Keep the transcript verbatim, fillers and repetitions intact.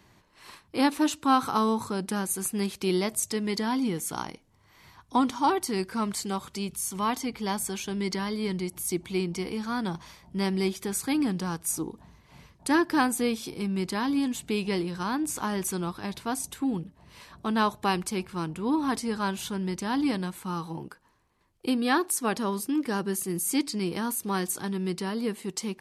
Er versprach auch, dass es nicht die letzte Medaille sei. Und heute kommt noch die zweite klassische Medaillendisziplin der Iraner, nämlich das Ringen dazu. Da kann sich im Medaillenspiegel Irans also noch etwas tun. Und auch beim Taekwondo hat Iran schon Medaillenerfahrung. Im Jahr zweitausend gab es in Sydney erstmals eine Medaille für Taekwondo.